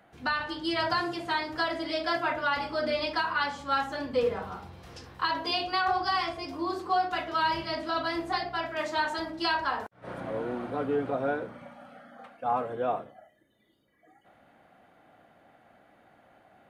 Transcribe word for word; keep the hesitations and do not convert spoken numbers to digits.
बाकी की रकम किसान कर्ज लेकर पटवारी को देने का आश्वासन दे रहा। अब देखना होगा ऐसे घूसखोर पटवारी रजवा बंसल पर प्रशासन क्या कर। उनका देने का है चार हजार